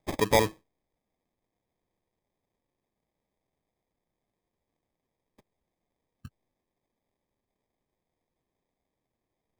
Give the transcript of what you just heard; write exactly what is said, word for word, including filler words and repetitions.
¿Qué tal?